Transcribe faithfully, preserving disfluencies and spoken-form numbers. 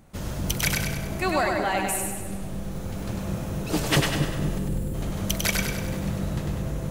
Good work, Legs.